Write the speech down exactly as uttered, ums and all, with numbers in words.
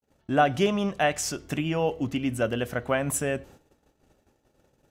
La Gaming X Trio utilizza delle frequenze